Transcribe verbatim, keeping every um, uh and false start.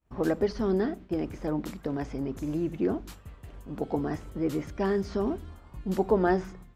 La persona tiene que estar un poquito más en equilibrio, un poco más de descanso, un poco más